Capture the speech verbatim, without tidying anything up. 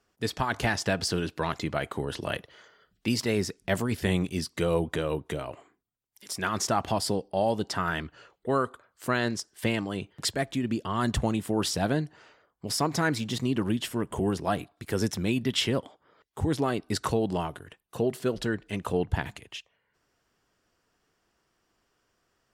This podcast episode is brought to you by Coors Light. These days, everything is go, go, go. It's nonstop hustle all the time. Work, friends, family expect you to be on twenty-four seven. Well, sometimes you just need to reach for a Coors Light because it's made to chill. Coors Light is cold lagered, cold filtered, and cold packaged.